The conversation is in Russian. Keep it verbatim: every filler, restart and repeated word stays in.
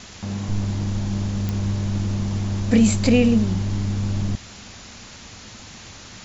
пристрели